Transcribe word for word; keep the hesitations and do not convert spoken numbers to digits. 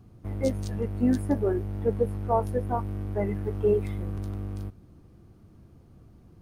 It is reducible to this process of verification.